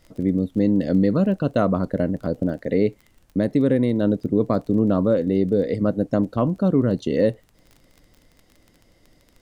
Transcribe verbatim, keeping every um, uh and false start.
විමුස්මෙන් මෙවර කතා බහ කරන්න කල්පනා කරේ මැතිවරණයෙන් අනතුරුව පත්වුණු නව ලේබර් එහෙමත් නැත්නම් කම්කරු රජය